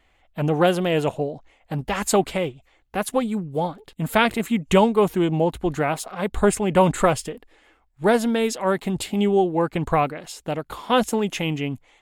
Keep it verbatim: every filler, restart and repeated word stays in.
and the resume as a whole. And that's okay. That's what you want. In fact, if you don't go through multiple drafts, I personally don't trust it. Resumes are a continual work in progress that are constantly changing